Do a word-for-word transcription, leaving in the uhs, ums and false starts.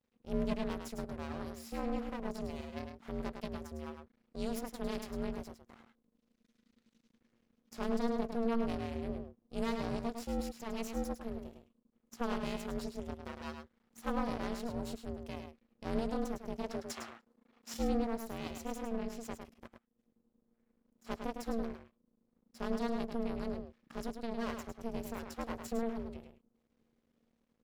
임기를 마치고 돌아온 수연이 할아버지 내외를 반갑게 맞으며 이웃사촌의 정을 가졌다. 전 전 대통령 내외는 이날 여의도 취임식장에 참석한 뒤 청와대에 잠시 들렀다가 사월 열한 시 오십 분께 연희동 자택에 도착, 시민으로서의 새 삶을 시작했다. 자택 첫날, 전 전 대통령은 가족들과 자택에서 첫 아침을 한 뒤